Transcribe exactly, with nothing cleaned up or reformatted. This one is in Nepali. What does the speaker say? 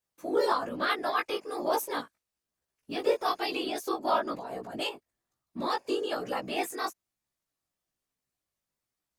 फुलहरूमा नटेक्नुहोस् न। यदि तपाईँले यसो गर्नुभयो भने म तिनीहरूलाई बेच्न